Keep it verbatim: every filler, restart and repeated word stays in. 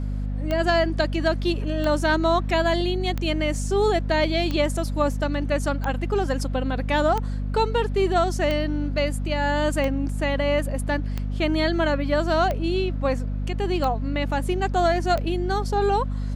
Ya saben, Tokidoki, los amo. Cada línea tiene su detalle y estos justamente son artículos del supermercado convertidos en bestias, en seres. Están genial, maravilloso y pues, ¿qué te digo? Me fascina todo eso y no solo